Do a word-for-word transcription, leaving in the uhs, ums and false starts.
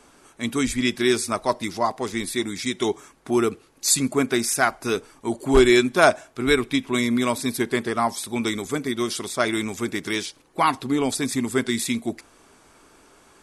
Em dois mil e treze, na Côte d'Ivoire, após vencer o Egito por cinquenta e sete a quarenta. Primeiro título em mil novecentos e oitenta e nove, segundo em noventa e dois, terceiro em noventa e três, quarto em mil novecentos e noventa e cinco.